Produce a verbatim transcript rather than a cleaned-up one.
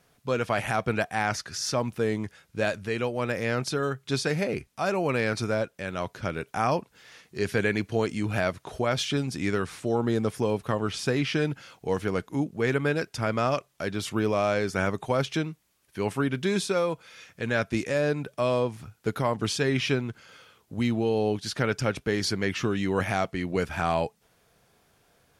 But if I happen to ask something that they don't want to answer, just say, hey, I don't want to answer that, and I'll cut it out. If at any point you have questions, either for me in the flow of conversation, or if you're like, ooh, wait a minute, time out, I just realized I have a question, feel free to do so. And at the end of the conversation, we will just kind of touch base and make sure you are happy with how